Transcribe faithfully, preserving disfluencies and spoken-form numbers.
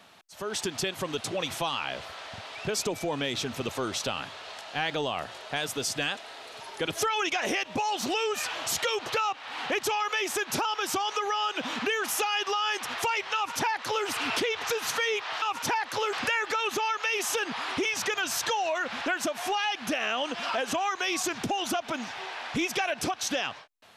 It's first and ten from the twenty-five. Pistol formation for the first time. Aguilar has the snap. Gonna throw it, he got hit, ball's loose, scooped up. It's R. Mason Thomas on the run, near sidelines, fighting off tacklers, keeps his feet off tacklers. There goes R. Mason, he's gonna score. There's a flag down as R. Mason pulls up and he's got a touchdown.